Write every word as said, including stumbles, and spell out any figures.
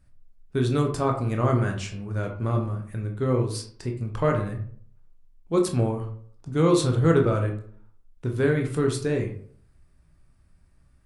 There's no talking in our mansion without Mama and the girls taking part in it. What's more, the girls had heard about it the very first day.